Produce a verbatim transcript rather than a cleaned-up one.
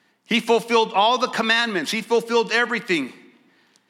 He fulfilled all the commandments. He fulfilled everything.